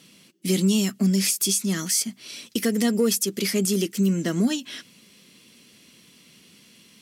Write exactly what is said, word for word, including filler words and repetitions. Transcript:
Вернее, он их стеснялся. И когда гости приходили к ним домой,